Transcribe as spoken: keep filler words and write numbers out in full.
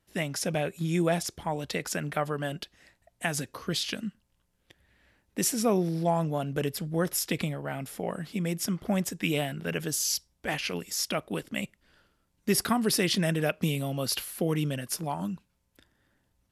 thinks about U S politics and government as a Christian. This is a long one, but it's worth sticking around for. He made some points at the end that have especially stuck with me. This conversation ended up being almost forty minutes long.